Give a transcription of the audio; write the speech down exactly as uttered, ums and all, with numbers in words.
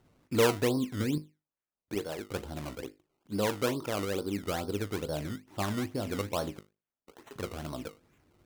Lockdown നീട്ടിയതായി പ്രധാനമന്ത്രി. Lockdown കാലയളവിൽ ജാഗ്രത തുടരാനും സാമൂഹ്യ അകലം പാലിക്കും പ്രധാനമന്ത്രി.